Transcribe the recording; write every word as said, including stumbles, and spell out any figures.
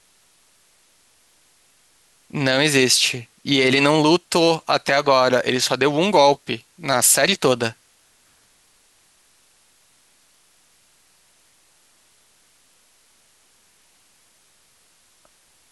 Não existe. E ele não lutou até agora. Ele só deu um golpe na série toda.